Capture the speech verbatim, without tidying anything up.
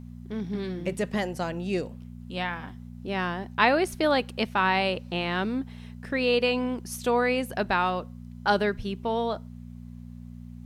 Mm-hmm. It depends on you. Yeah. Yeah. I always feel like if I am creating stories about other people,